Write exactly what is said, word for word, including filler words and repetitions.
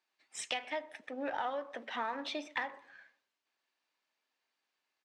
Scattered throughout the palm, she said.